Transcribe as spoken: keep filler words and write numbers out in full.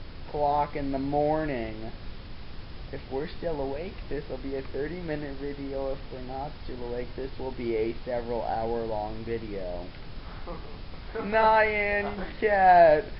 o'clock in the morning. If we're still awake, this will be a thirty minute video. If we're not still awake, this will be a several hour long video. Nyan cat.